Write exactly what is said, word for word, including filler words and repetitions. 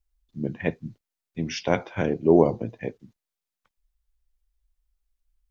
Manhattan im Stadtteil Lower Manhattan.